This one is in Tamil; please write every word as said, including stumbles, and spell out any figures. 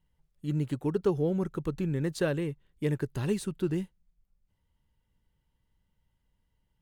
இன்னிக்கு கொடுத்த ஹோம்வொர்க்க பத்தி நினைச்சாலே எனக்கு தலை சுத்துதே!